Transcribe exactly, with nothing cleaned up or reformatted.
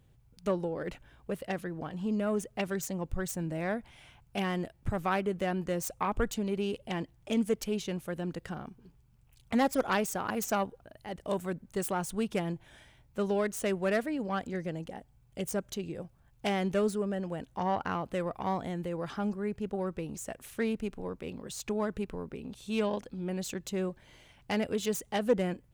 the Lord with everyone. He knows every single person there and provided them this opportunity and invitation for them to come. And that's what I saw. I saw at, over this last weekend, the Lord say, whatever you want, you're going to get. It's up to you. And those women went all out. They were all in. They were hungry. People were being set free. People were being restored. People were being healed, ministered to. And it was just evident